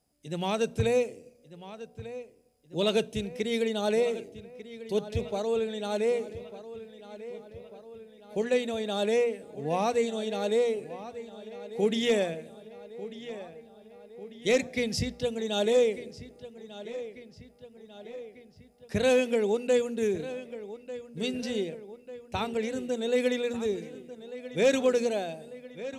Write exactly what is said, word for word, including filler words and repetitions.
இந்த மாதத்திலே இந்த மாதத்திலே உலகத்தின் கிரியைகளினாலே தொற்று பரவல்களினாலே கொள்ளை நோயினாலே வாதை நோயினாலே கொடிய கொடிய இயற்கையின் சீற்றங்களினாலே கிரகங்கள் ஒன்றை ஒன்று மிஞ்சி தாங்கள் இருந்த நிலைகளிலிருந்து வேறுபடுகிற